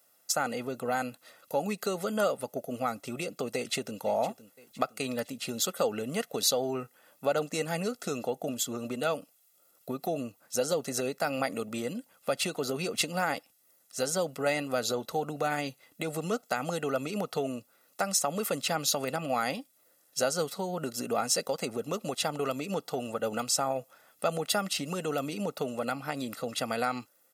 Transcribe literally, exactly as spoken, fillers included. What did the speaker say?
Sản Evergrande có nguy cơ vỡ nợ và cuộc khủng hoảng thiếu điện tồi tệ chưa từng có. Bắc Kinh là thị trường xuất khẩu lớn nhất của Seoul và đồng tiền hai nước thường có cùng xu hướng biến động. Cuối cùng, giá dầu thế giới tăng mạnh đột biến và chưa có dấu hiệu chững lại. Giá dầu Brent và dầu thô Dubai đều vượt mức tám mươi đô la Mỹ một thùng, tăng sáu mươi phần trăm so với năm ngoái. Giá dầu thô được dự đoán sẽ có thể vượt mức một trăm đô la Mỹ một thùng vào đầu năm sau và một trăm chín mươi đô la Mỹ một thùng vào năm hai nghìn không trăm hai mươi lăm.